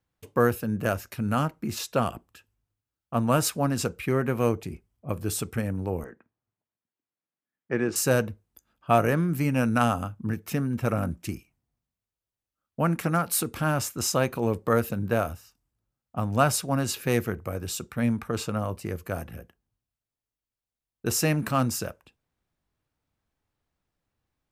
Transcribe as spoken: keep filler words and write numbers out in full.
birth and death cannot be stopped unless one is a pure devotee of the Supreme Lord. It is said, Harim vina na mritim taranti. One cannot surpass the cycle of birth and death unless one is favored by the Supreme Personality of Godhead. The same concept.